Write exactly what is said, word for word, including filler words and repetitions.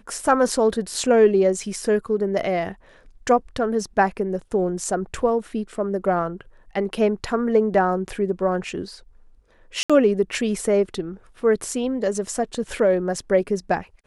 somersaulted slowly as he circled in the air, dropped on his back in the thorns some twelve feet from the ground, and came tumbling down through the branches. Surely the tree saved him, for it seemed as if such a throw must break his back.